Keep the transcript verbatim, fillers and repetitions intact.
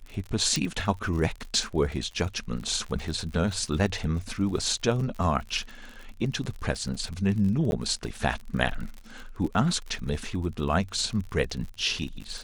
He perceived how correct were his judgments when his nurse led him through a stone arch into the presence of an enormously fat man, who asked him if he would like some bread and cheese.